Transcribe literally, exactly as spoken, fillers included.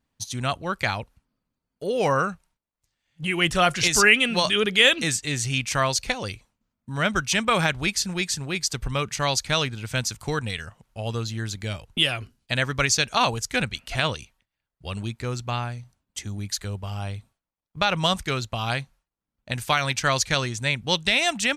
do not work out, or you wait till after is, spring and well, do it again? Is is he Charles Kelly? Remember, Jimbo had weeks and weeks and weeks to promote Charles Kelly to defensive coordinator all those years ago. Yeah. And everybody said, oh, it's going to be Kelly. One week goes by, two weeks go by, about a month goes by, and finally Charles Kelly is named. Well, damn, Jimbo